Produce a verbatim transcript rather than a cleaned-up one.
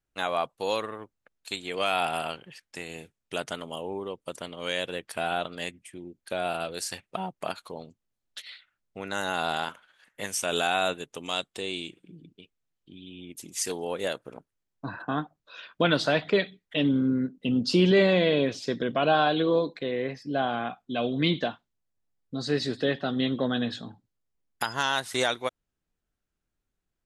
a vapor que lleva este plátano maduro, plátano verde, carne, yuca, a veces papas con una ensalada de tomate y, y, y- y cebolla, pero Ajá. Bueno, sabes que en, en Chile se prepara algo que es la, la humita. No sé si ustedes también comen eso. ajá, sí, algo